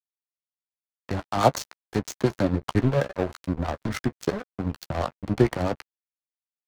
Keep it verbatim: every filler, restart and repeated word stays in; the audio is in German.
Der Arzt setzte seine Brille auf die Nasenspitze und sah Hildegard